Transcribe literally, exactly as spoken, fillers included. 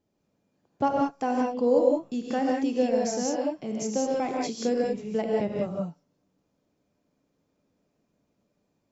Pak Thang Ko, Ikan Tiga Rasa, and Stir Fried Chicken with Black Pepper.